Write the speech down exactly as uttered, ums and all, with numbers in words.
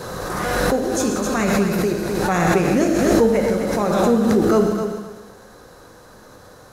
cũng chỉ có vài bình xịt và bể nước cùng hệ thống vòi phun thủ công.